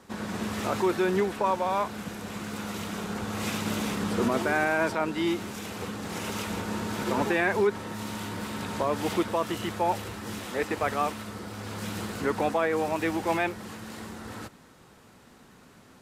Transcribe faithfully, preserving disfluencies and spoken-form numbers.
à cause de New Fava. Ce matin, samedi trente et un août, pas beaucoup de participants, mais c'est pas grave. Le combat est au rendez-vous quand même.